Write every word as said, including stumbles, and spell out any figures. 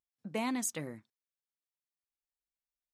Banister.